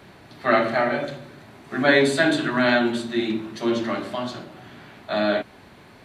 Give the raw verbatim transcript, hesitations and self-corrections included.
for our carrier remains centred around the Joint Strike Fighter. Uh,